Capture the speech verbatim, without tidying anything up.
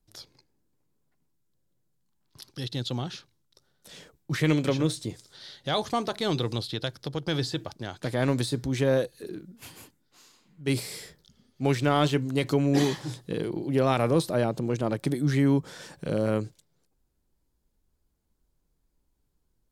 Ještě něco máš? Už jenom drobnosti. Já už mám taky jenom drobnosti, tak to pojďme vysypat nějak. Tak já jenom vysypu, že bych možná, že někomu udělá radost a já to možná taky využiju.